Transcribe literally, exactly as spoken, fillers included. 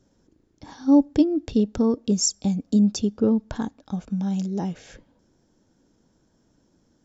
Helping people is an integral part of my life.